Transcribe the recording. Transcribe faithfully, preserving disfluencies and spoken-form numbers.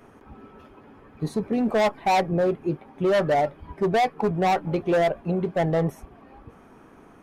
The Supreme Court had made it clear that Quebec could not declare independence.